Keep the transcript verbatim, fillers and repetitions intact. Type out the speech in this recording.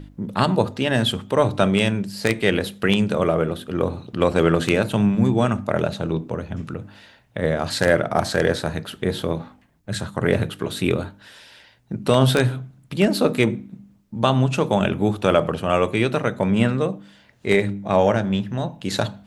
Ambos tienen sus pros. También sé que el sprint o la velo- los, los de velocidad son muy buenos para la salud, por ejemplo. Eh, hacer, hacer esas, ex- esos, esas corridas explosivas. Entonces, pienso que va mucho con el gusto de la persona. Lo que yo te recomiendo es ahora mismo, quizás